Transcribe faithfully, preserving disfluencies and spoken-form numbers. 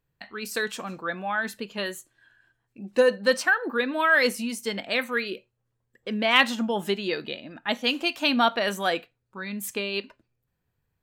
research on grimoires, because the the term grimoire is used in every imaginable video game. I think it came up as like RuneScape,